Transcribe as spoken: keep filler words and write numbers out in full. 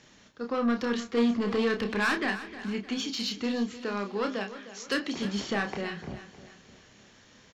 Какой мотор стоит на Toyota Prado две тысячи четырнадцатого года сто пятидесятая?